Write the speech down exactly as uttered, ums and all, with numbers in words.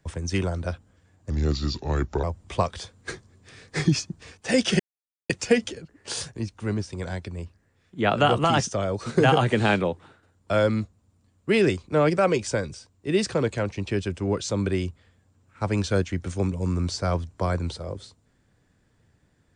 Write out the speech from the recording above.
off in Zoolander. And he has his eyebrow plucked. Take it, take it. And he's grimacing in agony. Yeah, that, that, style. that I can handle. Um, really? No, that makes sense. It is kind of counterintuitive to watch somebody having surgery performed on themselves by themselves.